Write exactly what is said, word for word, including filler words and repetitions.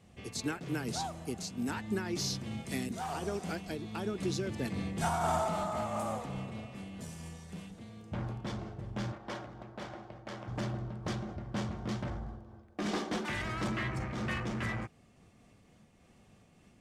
It's not nice. It's not nice, and I don't. I, I, I don't deserve that.